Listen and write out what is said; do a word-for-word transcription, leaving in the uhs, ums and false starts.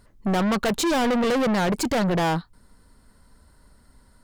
நம்ம கட்சி ஆளுங்களே என்ன அடிச்சிட்டாங்கடா.